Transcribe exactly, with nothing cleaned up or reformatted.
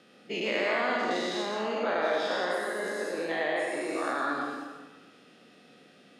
The air is joined by the charges of the United States Army.